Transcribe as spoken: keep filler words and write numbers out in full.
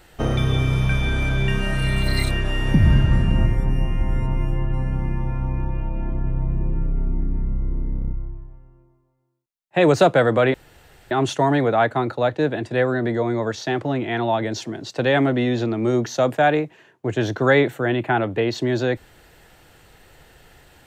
Hey, what's up everybody? I'm Stormy with Icon Collective, and today we're going to be going over sampling analog instruments. Today I'm going to be using the Moog Sub Phatty, which is great for any kind of bass music.